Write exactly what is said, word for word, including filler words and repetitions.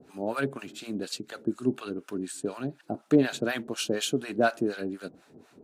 muovere con i sindaci, capigruppo dell'opposizione, appena sarà in possesso dei dati della rilevazione.